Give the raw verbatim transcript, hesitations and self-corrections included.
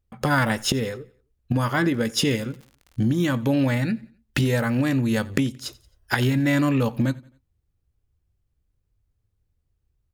aparacel mwaka alip acel mia abongwen pyera angwen wiya abic aye neno lok me